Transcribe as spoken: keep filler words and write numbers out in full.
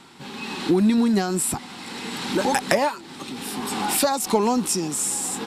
Onimu nyansa. Eh, First Corinthians